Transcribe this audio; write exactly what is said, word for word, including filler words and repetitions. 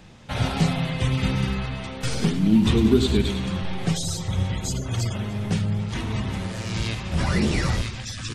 They need to risk it.